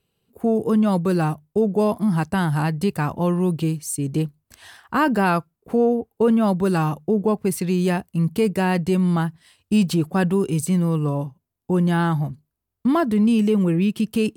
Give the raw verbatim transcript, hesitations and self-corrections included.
kwụ onye ọbụla ụgwọ nhatanha dịka ọrụ oge si dị. A ga-akwụ onye ọbụla ụgwọ kwesịrị ya nke ga-adị mma iji kwado ezinụlọ onye ahụ. Mmadụ niile nwere ikike